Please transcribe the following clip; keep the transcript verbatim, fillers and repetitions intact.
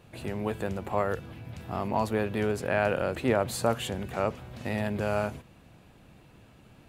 Within the part, um, all we had to do is add a P O B suction cup and uh,